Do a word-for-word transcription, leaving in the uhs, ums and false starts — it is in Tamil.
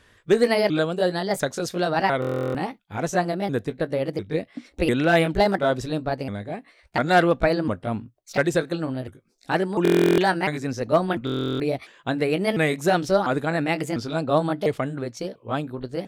விருதுநகர்ல வந்து அது நல்லா சக்ஸஸ்ஃபுல்லா வர அரசாங்கமே அந்த திட்டத்தை எடுத்துக்கிட்டு இப்போ எல்லா எம்ப்ளாய்மெண்ட் ஆஃபீஸ்லையும் பார்த்தீங்கன்னாக்கா தன்னார்வ பயிலும் மட்டம் ஸ்டடி சர்க்கிள்னு ஒன்று இருக்கு. அது ஃபுல்லாக மேகசின்ஸ் கவர்மெண்ட் அந்த என்னென்ன எக்ஸாம்ஸோ அதுக்கான மேகசின்ஸ் எல்லாம் கவர்மெண்ட்டே ஃபண்ட் வச்சு வாங்கி கொடுத்து